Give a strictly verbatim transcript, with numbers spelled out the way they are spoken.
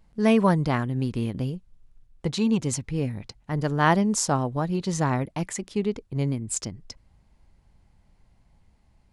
Lay one down immediately." The genie disappeared, and Aladdin saw what he desired executed in an instant.